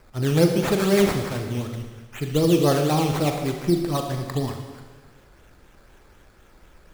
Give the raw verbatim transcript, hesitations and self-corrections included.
Under no consideration, says Morton, should Beauregard allow himself to be cooped up in corn.